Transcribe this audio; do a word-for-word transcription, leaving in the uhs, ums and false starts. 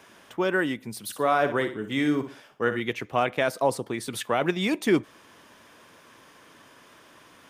Twitter. You can subscribe, rate, review, wherever you get your podcasts. Also, please subscribe to the YouTube.